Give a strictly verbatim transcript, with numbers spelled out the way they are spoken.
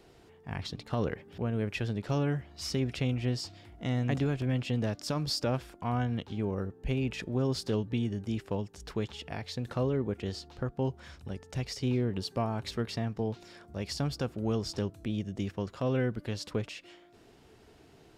accent color. When we have chosen the color, save changes. And I do have to mention that some stuff on your page will still be the default Twitch accent color, which is purple, like the text here, this box, for example. Like some stuff will still be the default color because Twitch